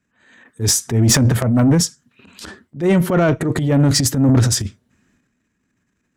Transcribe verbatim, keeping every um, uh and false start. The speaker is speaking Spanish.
este, Vicente Fernández. De ahí en fuera creo que ya no existen nombres así.